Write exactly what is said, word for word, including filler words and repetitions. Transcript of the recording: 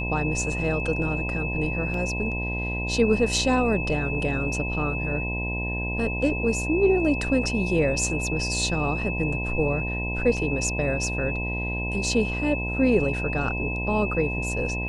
why Missus Hale did not accompany her husband. She would have showered down gowns upon her. But it was nearly twenty years since Missus Shaw had been the poor, pretty Miss Beresford, and she had really forgotten all grievances